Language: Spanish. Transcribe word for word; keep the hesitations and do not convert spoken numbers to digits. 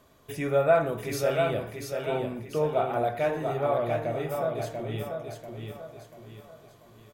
El ciudadano que salía, que salía con toga a la calle llevaba la cabeza descubierta.